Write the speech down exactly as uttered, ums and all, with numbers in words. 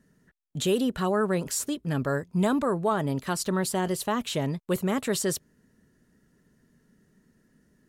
J D Power ranks Sleep Number number one in customer satisfaction with mattresses